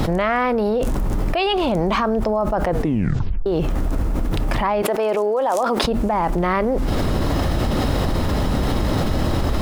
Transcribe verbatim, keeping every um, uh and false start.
หน้านี้ก็ยังเห็นทำตัวปกติใครจะไปรู้ล่ะว่าเขาคิดแบบนั้น